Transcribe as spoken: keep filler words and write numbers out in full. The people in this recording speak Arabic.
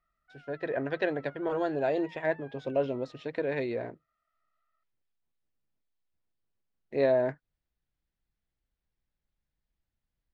بس مش فاكر. انا فاكر ان كان في معلومه ان العين في حاجات ما بتوصلهاش، بس مش فاكر ايه هي يعني. يا